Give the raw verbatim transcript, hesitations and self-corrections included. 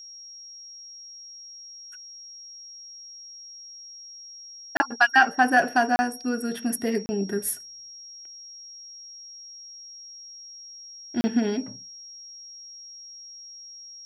Faz, a- faz a- faz as duas últimas perguntas. Uhum.